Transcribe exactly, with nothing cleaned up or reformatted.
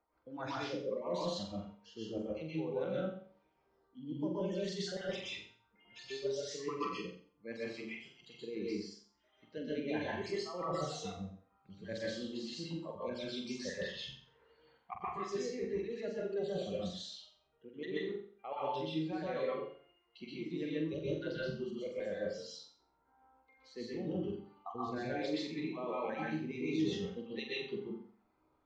uma chega próxima, chega contemporânea, e no começo do instante, chega a ser verso vinte e três, e também a restauração, dos versos vinte e cinco ao verso vinte e sete. A profecia tem três aplicações. Primeiro, ao antigo Israel, que vivia dentro das duas profetas. Segundo, ao Israel espiritual, a igreja, no templo